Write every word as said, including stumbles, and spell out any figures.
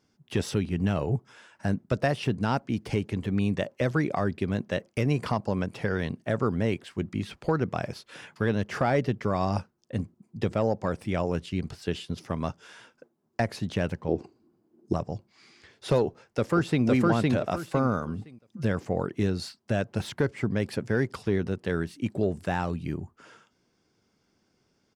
just so you know. And but that should not be taken to mean that every argument that any complementarian ever makes would be supported by us. We're going to try to draw and develop our theology and positions from a exegetical level. So the first thing the we first want thing, to affirm, thing, the therefore, is that the Scripture makes it very clear that there is equal value